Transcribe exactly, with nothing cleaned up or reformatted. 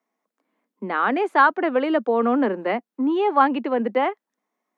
நானே சாப்பிட வெளியில போகணும்னு இருந்தேன், நீயே வாங்கிட்டு வந்துட்ட.